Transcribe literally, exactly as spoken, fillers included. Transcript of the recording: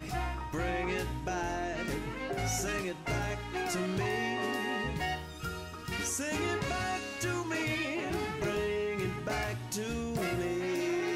Bring it back, sing it back to me. Sing it back to me, bring it back to me.